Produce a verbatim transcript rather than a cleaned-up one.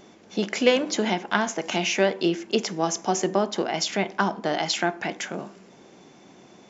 He claimed to have asked the cashier if it was possible to extract out the extra petrol